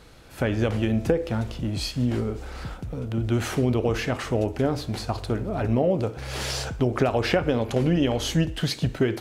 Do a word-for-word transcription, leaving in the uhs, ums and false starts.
Pfizer BioNTech, hein, qui est ici euh, de, de fonds de recherche européens, c'est une start-up allemande. Donc la recherche, bien entendu, et ensuite tout ce qui peut être